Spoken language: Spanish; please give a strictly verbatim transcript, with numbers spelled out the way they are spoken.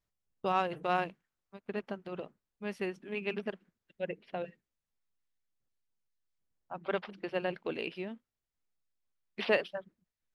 Suave, suave. No me quede tan duro. Me sé Miguel de Cervantes, ¿sabes? Ah, pero pues que sale al colegio. Esa- esa-